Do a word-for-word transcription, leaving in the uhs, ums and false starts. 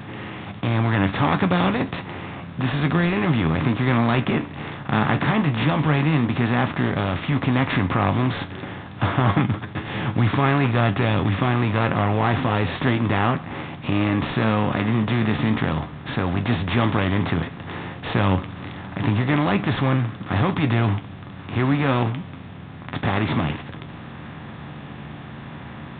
and we're going to talk about it. This is a great interview. I think you're going to like it. Uh, I kind of jump right in because after a few connection problems, um, we finally got uh, we finally got our Wi-Fi straightened out, and so I didn't do this intro. So we just jump right into it. So I think you're going to like this one. I hope you do. Here we go. It's Patty Smyth.